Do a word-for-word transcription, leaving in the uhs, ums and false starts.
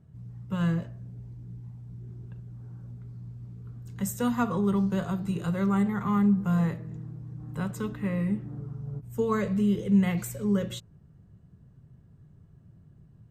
but I still have a little bit of the other liner on, but that's okay. For the next lip shade,